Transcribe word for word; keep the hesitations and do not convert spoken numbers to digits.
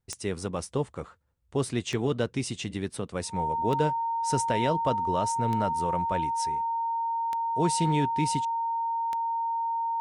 в забастовках, после чего до тысяча девятьсот восьмого года состоял под гласным надзором полиции. Осенью тысяча